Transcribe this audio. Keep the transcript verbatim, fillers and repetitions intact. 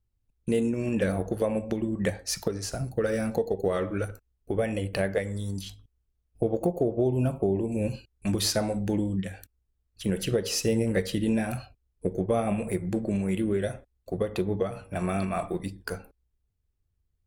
ne nnunda okuva mu buluuda sikozesa nkola ya nkoko kwalula kuba neetaaga nnyingi. Obukoko obw'olunaku olumu mbussa mu buluuda. Kino kiba kisenge nga kirina okubaamu ebbugumu eriwera kuba tebuba na maama abubikka.